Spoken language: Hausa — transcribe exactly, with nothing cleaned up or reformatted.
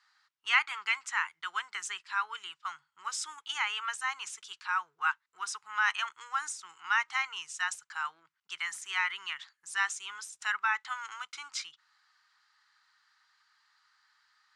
Ya danganta da wanda zai kawo lefen, wasu iyaye maza ne suke kawowa, wasu kuma 'yan uwansu mata ne za su kawo. Gidan su yarinyar za su yi musu tarbatan mutunci.